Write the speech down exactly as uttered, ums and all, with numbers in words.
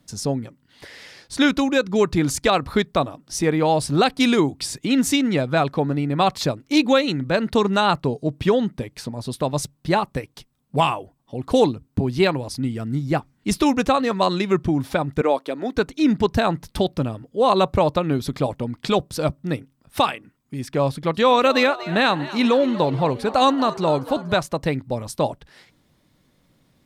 säsongen. Slutordet går till skarpskyttarna. Serie A's Lucky Lukes, Insigne välkommen in i matchen. Higuain, Bentornato och Piontek, som alltså stavas Piatek. Wow, håll koll på Genoas nya nia. I Storbritannien vann Liverpool femte raka mot ett impotent Tottenham och alla pratar nu såklart om Klopps öppning. Fine, vi ska såklart göra det, men i London har också ett annat lag fått bästa tänkbara start.